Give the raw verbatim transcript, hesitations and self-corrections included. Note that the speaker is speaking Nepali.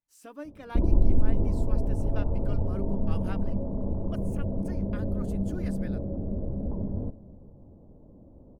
सबैका लागि किफायती स्वास्थ्य सेवा विकल्पहरूको अभावले म साँच्चै आक्रोशित छु यस बेला।